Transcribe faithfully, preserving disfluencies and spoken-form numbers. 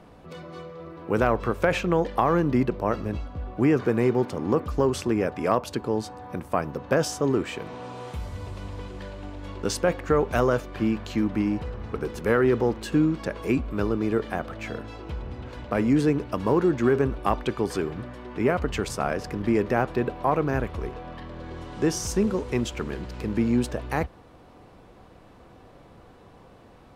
With our professional R and D department, we have been able to look closely at the obstacles and find the best solution. The Spectro L F P Q B with its variable two to eight millimeter aperture. By using a motor-driven optical zoom, the aperture size can be adapted automatically. This single instrument can be used to act